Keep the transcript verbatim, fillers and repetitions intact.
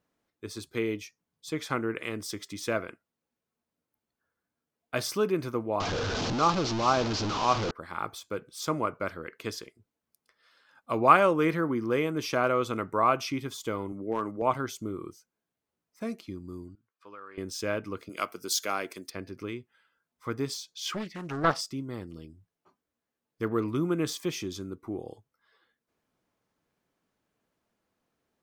This is page six hundred sixty-seven. I slid into the water, not as live as an otter perhaps, but somewhat better at kissing. A while later we lay in the shadows on a broad sheet of stone worn water-smooth. "Thank you, moon," Valerian said, looking up at the sky contentedly, "for this sweet and lusty manling." There were luminous fishes in the pool.